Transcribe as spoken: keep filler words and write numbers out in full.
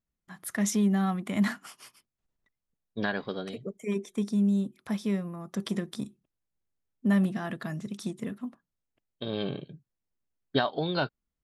懐かしいな、みたいな。なるほどね。結構定期的に Perfume を時々波がある感じで聴いてるかも。うん。いや、音楽